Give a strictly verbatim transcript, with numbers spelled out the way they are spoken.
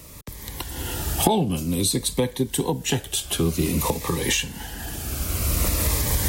Holman is expected to object to the incorporation.